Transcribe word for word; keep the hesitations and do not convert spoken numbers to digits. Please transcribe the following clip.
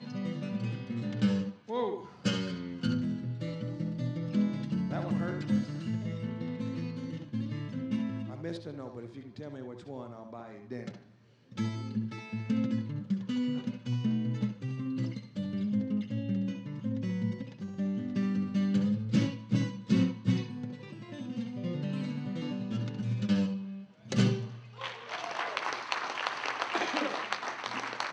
Whoa. That one hurt. I missed a note, but if you can tell me which one, I'll buy you dinner.